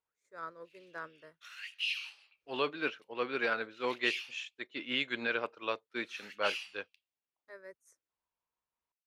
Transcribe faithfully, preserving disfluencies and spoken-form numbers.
şu an o gündemde. Olabilir, olabilir. Yani bize o geçmişteki iyi günleri hatırlattığı için belki de. Evet.